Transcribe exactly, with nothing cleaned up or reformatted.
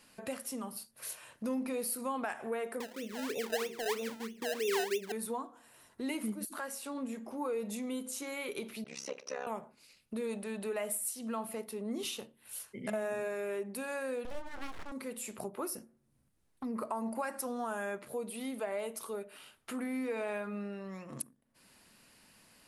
pertinente. Donc euh, souvent, bah ouais, comme tu dis, on va identifier les, les besoins, les frustrations du coup euh, du métier et puis du secteur de, de, de la cible en fait niche, euh, de l'innovation que tu proposes. Donc en quoi ton euh, produit va être plus euh,